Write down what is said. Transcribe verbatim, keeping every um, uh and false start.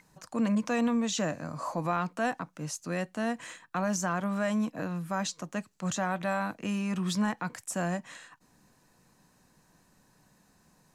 Není to jenom, že chováte a pěstujete, ale zároveň váš statek pořádá i různé akce.